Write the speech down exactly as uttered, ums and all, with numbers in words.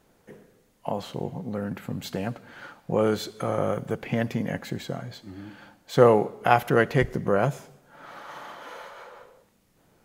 also learned from Stamp was uh, the panting exercise. Mm-hmm. So after I take the breath,